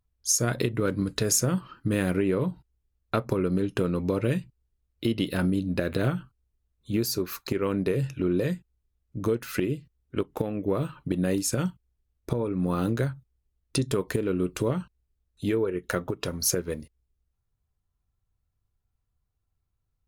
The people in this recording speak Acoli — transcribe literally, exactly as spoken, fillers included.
Sir Edward Mutesa me aryo, Apollo Milton Obote, Idi Amin Dada, Yusuf Kironde Lule, Godfrey Lukongwa Binaisa, Paul Mwanga, Tito Okello Lutwa, Yoweri Kaguta Museveni.